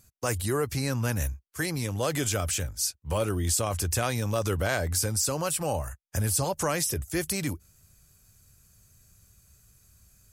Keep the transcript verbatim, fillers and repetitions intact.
Like European linen, premium luggage options, buttery soft Italian leather bags, and so much more. And it's all priced at fifty to